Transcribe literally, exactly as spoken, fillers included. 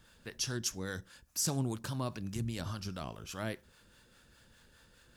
at church where someone would come up and give me a hundred dollars, right?